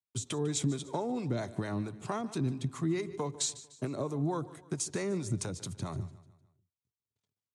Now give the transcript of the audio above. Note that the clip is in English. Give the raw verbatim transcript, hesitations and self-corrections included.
stories from his own background that prompted him to create books and other work that stands the test of time.